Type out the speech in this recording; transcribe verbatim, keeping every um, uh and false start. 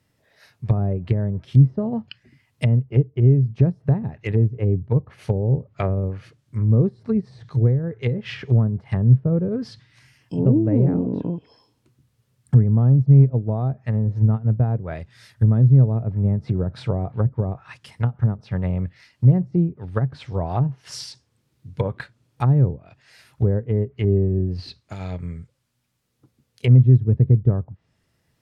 by Garen Kiesel, and it is just that. It is a book full of mostly square-ish one ten photos. Ooh. The layout reminds me a lot, and it's not in a bad way, reminds me a lot of Nancy Rexroth, Rexroth, I cannot pronounce her name, Nancy Rexroth's book, Iowa, where it is um, images with like a dark